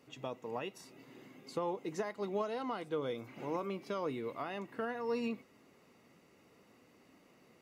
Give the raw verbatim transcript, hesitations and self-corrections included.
about the lights. So exactly what am I doing? Well, let me tell you. I am currently